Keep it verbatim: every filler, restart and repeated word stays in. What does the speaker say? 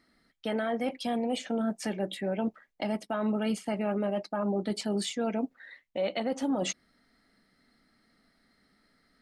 Genelde hep kendime şunu hatırlatıyorum. Evet ben burayı seviyorum, evet ben burada çalışıyorum. E, evet ama